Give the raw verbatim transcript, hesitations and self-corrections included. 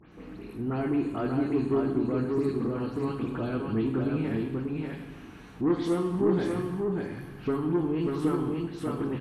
नाड़ी आदि को दो जुगाड़ से जुगाड़ की काया नहीं बनी है, नहीं बनी है, वो स्वयं है, स्वयं है, स्वयं में स्वयं अपने